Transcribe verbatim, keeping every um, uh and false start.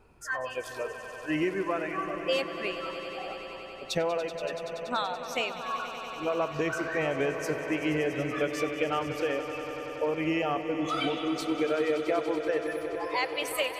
ये भी बारह के एक फ्री, छह वाला एक प्राइस। हाँ सेम। फिलहाल आप देख सकते हैं वेद शक्ति की है, दंतरक्षक के नाम से। और ये यहाँ पे कुछ बोटल्स वगैरह या क्या बोलते हैं, एपिसेक